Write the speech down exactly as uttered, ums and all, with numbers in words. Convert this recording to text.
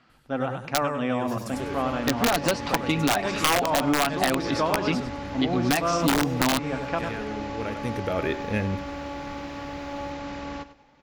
that are currently on, I think, Friday night. If you are just talking like how everyone else is talking, it makes you not... what I think about it, and